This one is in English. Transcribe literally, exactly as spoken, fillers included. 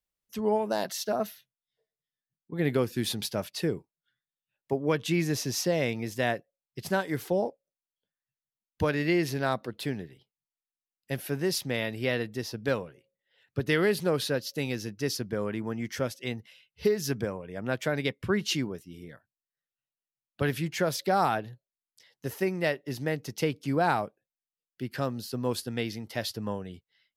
through all that stuff, we're going to go through some stuff too. But what Jesus is saying is that it's not your fault, but it is an opportunity. And for this man, he had a disability. But there is no such thing as a disability when you trust in his ability. I'm not trying to get preachy with you here. But if you trust God, the thing that is meant to take you out becomes the most amazing testimony